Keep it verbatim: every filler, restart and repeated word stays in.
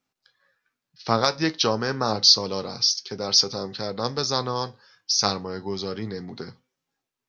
فقط یک جامعه مردسالار است که در ستم کردن به زنان سرمایه‌گذاری نموده.